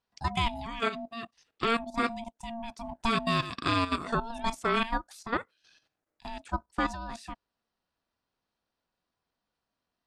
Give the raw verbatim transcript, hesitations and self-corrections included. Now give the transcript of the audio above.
O da yani eğer güzel bir internette bir tane e, havuz vesaire yoksa e, çok fazla ulaşım